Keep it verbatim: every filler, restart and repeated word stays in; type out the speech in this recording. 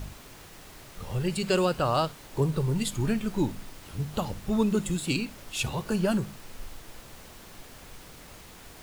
College తర్వాత కొంతమంది స్టూడెంట్లకు ఎంత అప్పు ఉందో చూసి షాక్ అయ్యాను.